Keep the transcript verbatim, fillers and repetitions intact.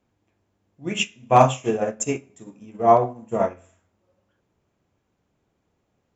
Which bus should I take to Irau Drive?